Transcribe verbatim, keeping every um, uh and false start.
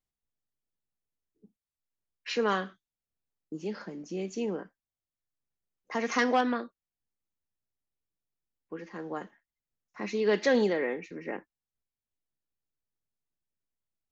是吗？已经很接近了。他是贪官吗？不是贪官，他是一个正义的人，是不是？